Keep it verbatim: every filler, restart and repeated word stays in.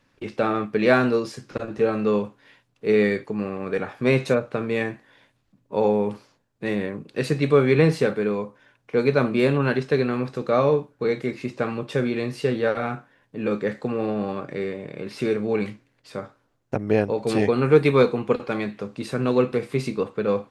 y estaban peleando, se estaban tirando eh, como de las mechas también, o eh, ese tipo de violencia, pero creo que también una arista que no hemos tocado puede que exista mucha violencia ya en lo que es como eh, el ciberbullying, quizás, También, o como sí. con otro tipo de comportamiento, quizás no golpes físicos, pero